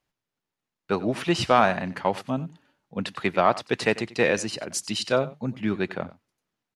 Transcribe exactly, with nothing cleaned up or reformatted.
Beruflich war er ein Kaufmann und privat betätigte er sich als Dichter und Lyriker.